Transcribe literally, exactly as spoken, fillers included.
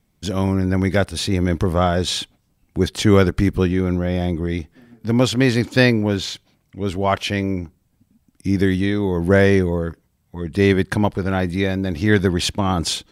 his own, and then we got to see him improvise with two other people, you and Ray Angry. The most amazing thing was was watching either you or Ray or or David come up with an idea and then hear the response